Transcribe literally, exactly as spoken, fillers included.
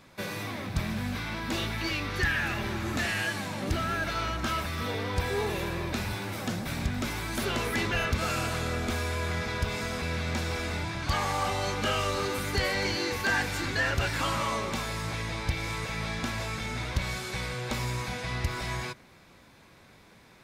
Looking down, there's blood on the floor. So remember all those days that you never called.